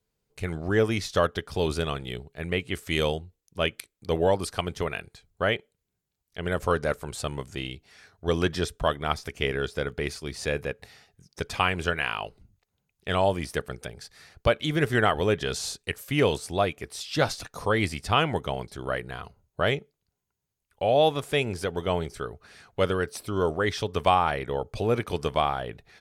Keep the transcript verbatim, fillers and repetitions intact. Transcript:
can really start to close in on you and make you feel like the world is coming to an end, right? I mean, I've heard that from some of the religious prognosticators that have basically said that the times are now and all these different things. But even if you're not religious, it feels like it's just a crazy time we're going through right now, right? All the things that we're going through, whether it's through a racial divide or political divide